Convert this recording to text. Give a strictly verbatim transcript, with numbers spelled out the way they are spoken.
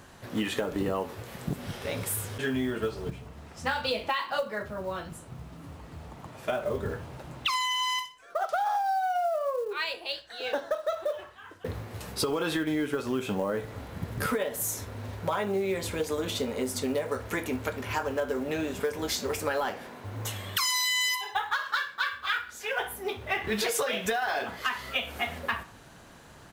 You just got B L'd. Thanks. What's your New Year's resolution? To not be a fat ogre for once. Fat ogre? I hate you. So what is your New Year's resolution, Lori? Chris, my New Year's resolution is to never freaking freaking have another New Year's resolution the rest of my life. She wasn't even. You're just like Dad.